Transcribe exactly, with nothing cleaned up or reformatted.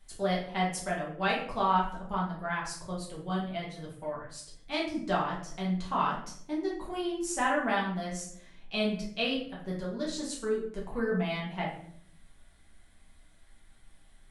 Split had spread a white cloth upon the grass close to one edge of the forest, and Dot and Tot and the Queen sat around this and ate of the delicious fruit the queer man had